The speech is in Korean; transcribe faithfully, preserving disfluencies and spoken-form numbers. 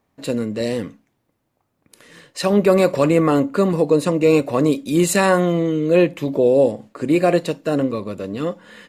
쳤는데 성경의 권위만큼 혹은 성경의 권위 이상을 두고 그리 가르쳤다는 거거든요.